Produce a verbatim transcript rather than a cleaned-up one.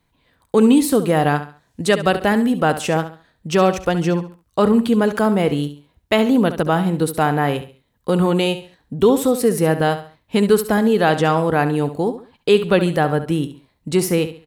انیس سو گیارہ جب برطانوی بادشاہ جارج پنجم اور ان کی ملکہ میری پہلی مرتبہ ہندوستان آئے، انہوں نے دو سو سے زیادہ ہندوستانی راجاؤں رانیوں کو ایک بڑی دعوت دی، جسے